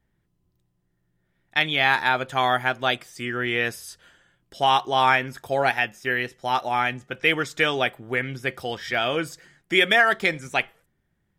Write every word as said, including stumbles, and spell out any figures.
And yeah, Avatar had, like, serious plot lines. Korra had serious plot lines, but they were still, like, whimsical shows. The Americans is, like,